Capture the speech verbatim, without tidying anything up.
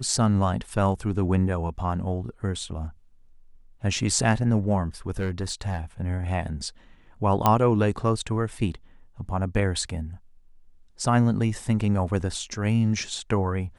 Sunlight fell through the window upon old Ursula, as she sat in the warmth with her distaff in her hands, while Otto lay close to her feet upon a bearskin, silently thinking over the strange story